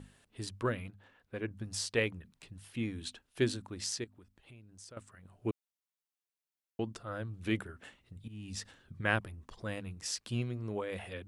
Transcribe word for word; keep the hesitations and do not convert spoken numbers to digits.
His brain, that had been stagnant, confused, physically sick with pain and suffering, was old-time vigor and ease, mapping, planning, scheming the way ahead,